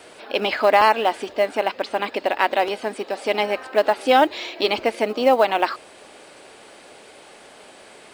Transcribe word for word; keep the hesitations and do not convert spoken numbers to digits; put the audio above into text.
mejorar la asistencia a las personas que atraviesan situaciones de explotación, y en este sentido, bueno, la